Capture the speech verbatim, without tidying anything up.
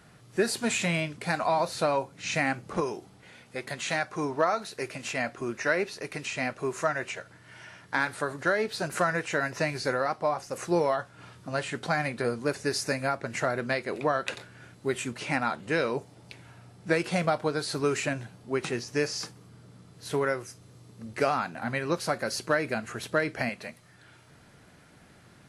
This machine can also shampoo. It can shampoo rugs, it can shampoo drapes, it can shampoo furniture. And for drapes and furniture and things that are up off the floor, unless you're planning to lift this thing up and try to make it work, which you cannot do, they came up with a solution which is this sort of gun. I mean, it looks like a spray gun for spray painting.